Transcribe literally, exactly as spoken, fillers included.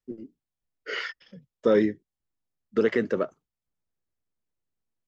طيب، دورك انت بقى.